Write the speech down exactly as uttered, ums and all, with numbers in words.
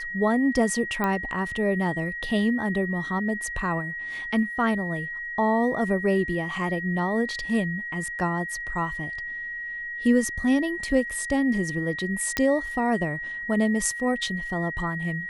one desert tribe after another came under Muhammad's power, and finally all of Arabia had acknowledged him as God's prophet. He was planning to extend his religion still farther when a misfortune fell upon him